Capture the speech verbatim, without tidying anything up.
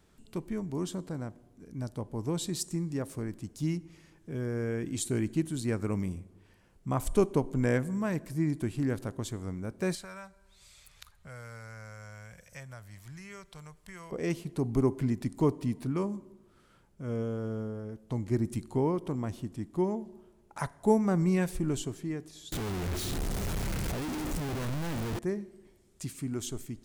το οποίο μπορούσε να, να το αποδώσει στην διαφορετική ε, ιστορική τους διαδρομή. Με αυτό το πνεύμα εκδίδει το χίλια επτακόσια εβδομήντα τέσσερα ε, ένα βιβλίο, τον οποίο έχει τον προκλητικό τίτλο, ε, τον κριτικό, τον μαχητικό, «Ακόμα μία φιλοσοφία της ιστορίας». Δηλαδή, τη φιλοσοφική